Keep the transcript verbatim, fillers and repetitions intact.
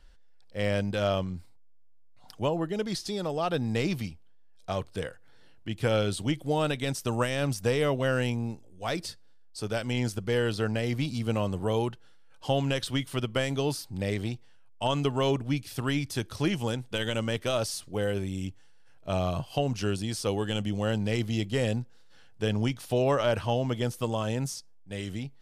And, um, well, we're going to be seeing a lot of Navy out there because week one against the Rams, they are wearing white. So that means the Bears are Navy, even on the road. Home next week for the Bengals, Navy. On the road week three to Cleveland, they're going to make us wear the uh, home jerseys. So we're going to be wearing Navy again. Then week four at home against the Lions, Navy.